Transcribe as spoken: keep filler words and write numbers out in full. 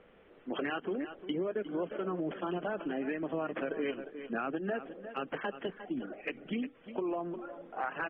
ምክንያቱም ይወደቅ ወሰነው ውሳነታት ናይ ዘይ መስዋር ተርእዩ ናብነት አብተሐተስቲ ሕጊ ኩሎም